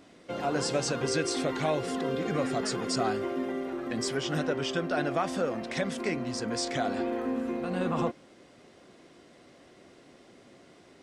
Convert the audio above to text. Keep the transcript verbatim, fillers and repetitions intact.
Alles, was er besitzt, verkauft, um die Überfahrt zu bezahlen. Inzwischen hat er bestimmt eine Waffe und kämpft gegen diese Mistkerle. Wenn er überhaupt...